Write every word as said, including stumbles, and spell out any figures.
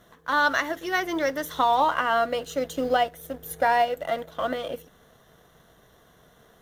Um, I hope you guys enjoyed this haul. Uh, make sure to like, subscribe, and comment if you